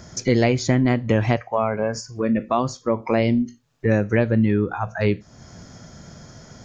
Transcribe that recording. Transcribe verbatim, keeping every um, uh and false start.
election at the headquarters when the boss proclaimed the revenue of a